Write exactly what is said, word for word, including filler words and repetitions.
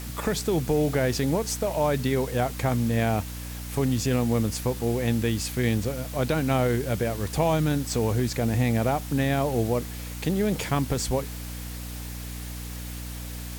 crystal ball gazing, what's the ideal outcome now for New Zealand women's football and these ferns? I don't know about retirements or who's going to hang it up now or what. Can you encompass what